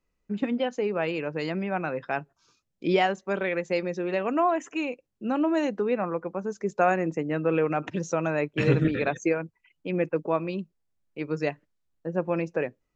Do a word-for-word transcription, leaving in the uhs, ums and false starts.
Yo ya se iba a ir, o sea, ya me iban a dejar. Y ya después regresé y me subí y le digo, no, es que no, no me detuvieron. Lo que pasa es que estaban enseñándole a una persona de aquí de migración y me tocó a mí. Y pues ya, esa fue una historia.